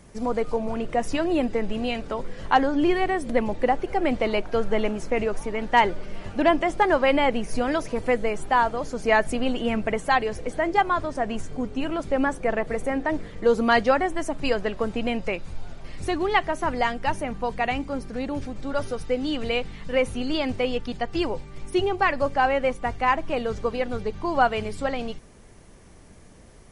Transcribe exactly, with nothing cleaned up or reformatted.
de comunicación y entendimiento a los líderes democráticamente electos del hemisferio occidental. Durante esta novena edición, los jefes de Estado, sociedad civil y empresarios están llamados a discutir los temas que representan los mayores desafíos del continente. Según la Casa Blanca, se enfocará en construir un futuro sostenible, resiliente y equitativo. Sin embargo, cabe destacar que los gobiernos de Cuba, Venezuela y Nicaragua